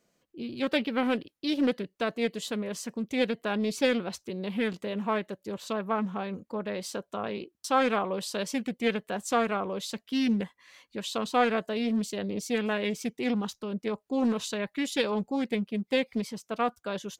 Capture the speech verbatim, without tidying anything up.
Jotenkin vähän ihmetyttää tietyssä mielessä, kun tiedetään niin selvästi ne helteen haitat jossain vanhainkodeissa tai sairaaloissa, ja silti tiedetään, että sairaaloissakin, jossa on sairaita ihmisiä, niin siellä ei sit ilmastointi ole kunnossa, ja kyse on kuitenkin teknisestä ratkaisusta,